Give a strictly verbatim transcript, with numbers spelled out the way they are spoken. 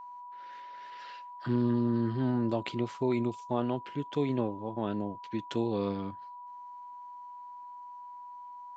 Mhm, donc il nous faut, il nous faut un nom plutôt innovant, un nom plutôt, euh,